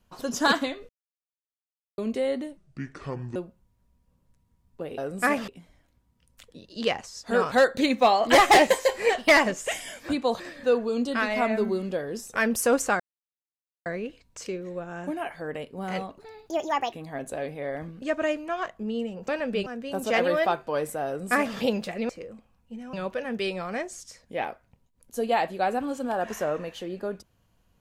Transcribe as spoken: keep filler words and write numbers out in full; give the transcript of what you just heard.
the time. Wounded. Become the... Wait. I... Yes. Hurt, no. hurt people. Yes. Yes. People, the wounded become am, the wounders. I'm so sorry. Sorry to uh we're not hurting well you, you are breaking hearts out here. Yeah, but I'm not meaning when I'm being I'm being that's genuine. What every fuckboy says. I'm being genuine too, you know, open. I'm being honest. Yeah, so yeah, if you guys haven't listened to that episode, make sure you go